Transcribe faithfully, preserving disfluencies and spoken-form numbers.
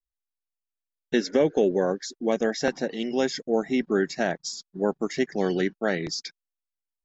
His vocal works, whether set to English or Hebrew texts, were particularly praised.